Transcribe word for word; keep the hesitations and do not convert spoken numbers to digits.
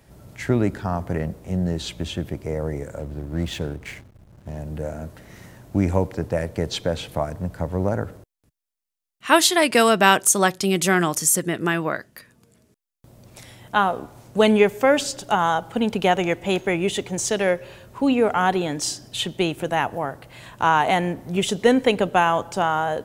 truly competent in this specific area of the research. And uh, we hope that that gets specified in the cover letter. How should I go about selecting a journal to submit my work? Uh, when you're first uh, putting together your paper, you should consider who your audience should be for that work. Uh, and you should then think about uh,